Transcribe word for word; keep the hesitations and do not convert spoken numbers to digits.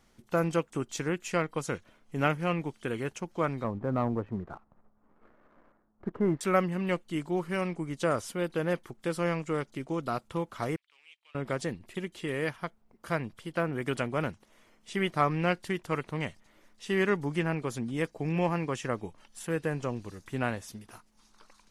집단적 조치를 취할 것을 이날 회원국들에게 촉구한 가운데 나온 것입니다. 특히 이슬람협력기구 회원국이자 스웨덴의 북대서양조약기구 나토 가입 동의권을 가진 튀르키예의 하칸 피단 외교장관은 시위 다음날 트위터를 통해 시위를 묵인한 것은 이에 공모한 것이라고 스웨덴 정부를 비난했습니다.